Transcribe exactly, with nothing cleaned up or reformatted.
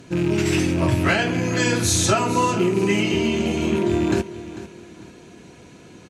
A friend is someone you need.